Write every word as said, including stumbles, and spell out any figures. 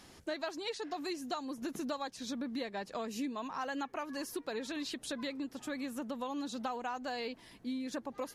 Najważniejsze to wyjść z domu, zdecydować się, żeby biegać, o, zimą, ale naprawdę jest super. Jeżeli się przebiegnie, to człowiek jest zadowolony, że dał radę i, i że po prostu